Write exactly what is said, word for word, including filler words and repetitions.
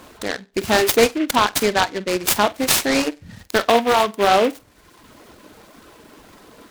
here, because they can talk to you about your baby's health history, their overall growth,